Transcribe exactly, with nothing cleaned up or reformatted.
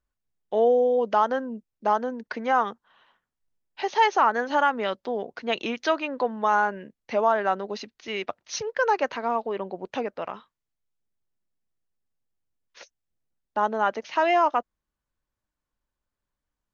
어, 나는, 나는 그냥 회사에서 아는 사람이어도 그냥 일적인 것만 대화를 나누고 싶지, 막 친근하게 다가가고 이런 거 못 하겠더라. 나는 아직 사회화가